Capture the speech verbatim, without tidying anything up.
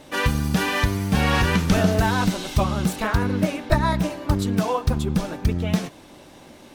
Well, life on the farm's kinda laid back, ain't much an old country boy like me can